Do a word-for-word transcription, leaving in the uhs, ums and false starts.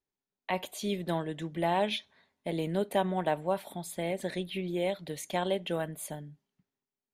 Active dans le doublage, elle est notamment la voix française régulière de Scarlett Johansson.